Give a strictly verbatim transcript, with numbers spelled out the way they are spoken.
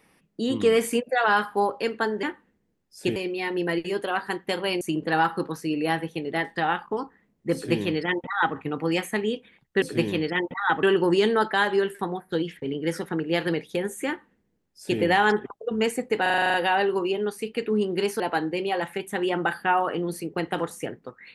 y Mm, quedé sin trabajo en pandemia, que sí, tenía, mi marido trabaja en terreno, sin trabajo y posibilidades de generar trabajo, de, de sí, generar nada, porque no podía salir, pero de sí, generar nada. Pero el gobierno acá dio el famoso I F E, el ingreso familiar de emergencia, que te sí, daban todos los meses, te pagaba el gobierno si es que tus ingresos de la pandemia a la fecha habían bajado en un cincuenta por ciento.